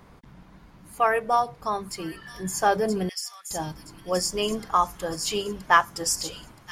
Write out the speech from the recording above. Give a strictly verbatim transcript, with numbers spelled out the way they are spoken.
Faribault County in southern Minnesota was named after Jean Baptiste.